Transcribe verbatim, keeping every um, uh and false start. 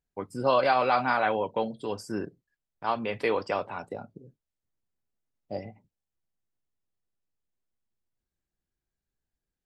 我之后要让他来我工作室，然后免费我教他这样子。哎，